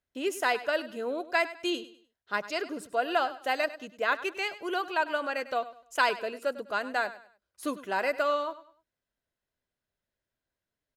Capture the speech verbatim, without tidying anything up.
ही cycle घेवूं काय ती हाचेर घुस्पलो जाल्यार कित्याकितेंय उलोवंक लागलो मरे तो सायकलीचो दुकानदार. सुटला रे तो?